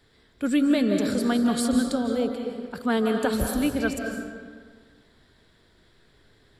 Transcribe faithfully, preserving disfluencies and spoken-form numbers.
Rydw i'n mynd achos mae'n noson Nadolig ac mae angen dathlu gyda'r...